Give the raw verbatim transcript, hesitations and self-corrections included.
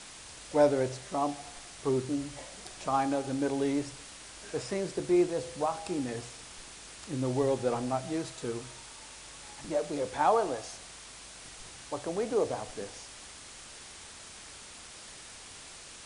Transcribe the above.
Whether it's Trump, Putin, China, the Middle East, there seems to be this rockiness in the world that I'm not used to, yet we are powerless. What can we do about this?